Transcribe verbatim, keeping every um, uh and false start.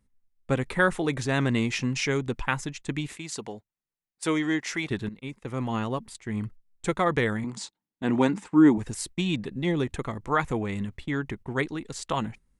but a careful examination showed the passage to be feasible, so we retreated an eighth of a mile upstream, took our bearings, and went through with a speed that nearly took our breath away and appeared to greatly astonish